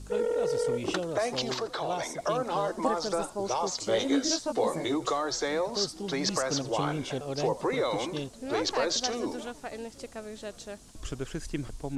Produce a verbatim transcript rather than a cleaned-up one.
Thank you for calling Earnhardt Mazda Las Vegas. For new car sales, please press one. For pre-owned, please press two. Przede wszystkim